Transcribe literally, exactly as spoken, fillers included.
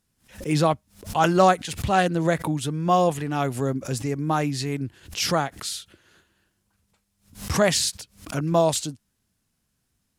is I I like just playing the records and marvelling over them as the amazing tracks pressed and mastered